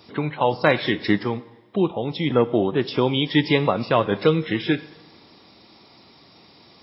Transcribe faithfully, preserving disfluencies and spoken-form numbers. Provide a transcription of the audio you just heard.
中超赛事之中，不同俱乐部的球迷之间玩笑的争执是